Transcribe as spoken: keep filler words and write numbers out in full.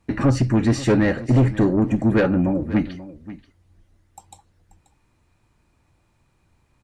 les principaux gestionnaires électoraux du gouvernement Whig.